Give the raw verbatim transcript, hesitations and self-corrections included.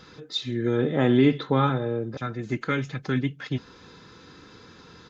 Tu es allé, toi, euh, dans des écoles catholiques primaires?